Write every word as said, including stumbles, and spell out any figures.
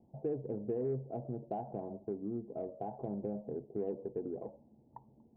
Dancers of various ethnic backgrounds were used as background dancers throughout the video.